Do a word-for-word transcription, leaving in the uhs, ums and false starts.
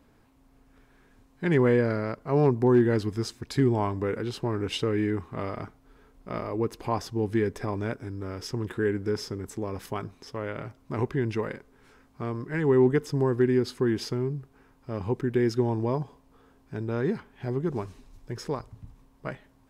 Anyway, uh, I won't bore you guys with this for too long, but I just wanted to show you uh, uh, what's possible via Telnet, and uh, someone created this, and it's a lot of fun. So I, uh, I hope you enjoy it. Um, anyway, we'll get some more videos for you soon. Uh, hope your day's going well, and uh, yeah, have a good one. Thanks a lot. Bye.